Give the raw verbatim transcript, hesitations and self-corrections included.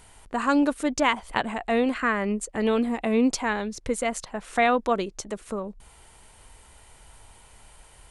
The hunger for death at her own hands and on her own terms possessed her frail body to the full.